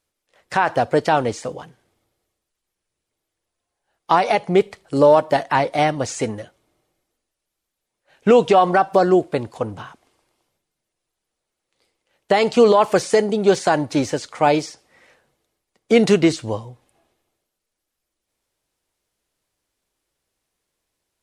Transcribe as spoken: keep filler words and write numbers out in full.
ข้าแต่พระเจ้าในสวรรค์ I admit Lord that I am a sinner ลูกยอมรับว่าลูกเป็นคนบาป Thank you Lord for sending your son Jesus Christ into this world